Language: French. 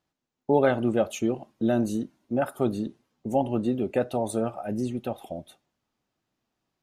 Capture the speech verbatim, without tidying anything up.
Horaires d'ouverture: lundi, mercredi, vendredi de quatorze heures à dix-huit heures trente.